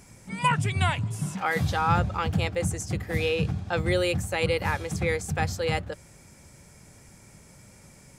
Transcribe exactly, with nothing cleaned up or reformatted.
Marching Knights! Our job on campus is to create a really excited atmosphere, especially at the